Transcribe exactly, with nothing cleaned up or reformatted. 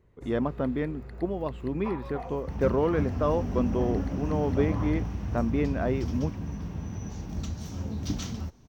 Y además también cómo va a asumir, ¿cierto?, este rol el Estado cuando uno ve que también hay mucho